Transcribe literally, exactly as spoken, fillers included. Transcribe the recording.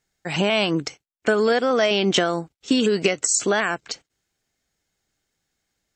hanged. The little angel, he who gets slapped.